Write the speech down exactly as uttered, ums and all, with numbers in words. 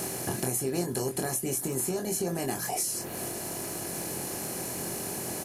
recibiendo otras distinciones y homenajes.